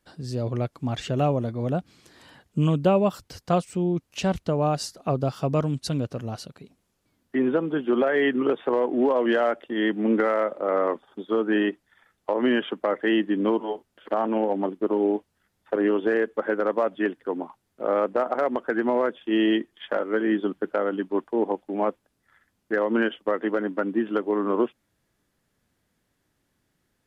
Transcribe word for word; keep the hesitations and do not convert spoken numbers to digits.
ضیاء الحق مارشلا ولګوله. نو دا وخت تاسو چرته واست او دا خبروم څنګه ترلاسه کړئ؟ پنځم د جولای نولس سوه اوه اویا کې مونږه زه د قومي نشو پارټۍ د نورو شانو او ملګرو سره یو ځای په حیدرآباد جیل کې وم. دا هغه مقدمه وا چې ښاغلي ذوالفقار علي بوټو حکومت د قومي نشو پارټۍ باندې بندیز لګول نو